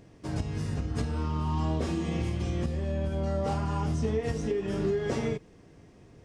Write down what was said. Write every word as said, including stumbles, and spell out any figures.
I'll be here, I tasted it.